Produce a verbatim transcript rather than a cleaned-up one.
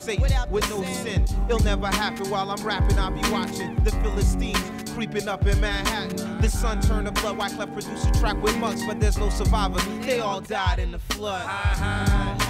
Satan with no sin. It'll never happen while I'm rapping. I'll be watching the Philistines creeping up in Manhattan. The sun turned to blood. Wyclef produced a track with mugs, but there's no survivor. They all died in the flood.